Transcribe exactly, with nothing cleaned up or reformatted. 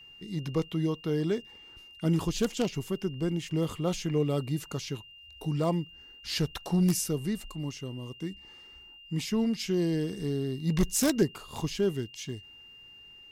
ההתבטאויות האלה. אני חושב שהשופטת בייניש לא יכלה שלא להגיב כאשר כולם שתקו מסביב, כמו שאמרתי, משום שהיא בצדק חושבת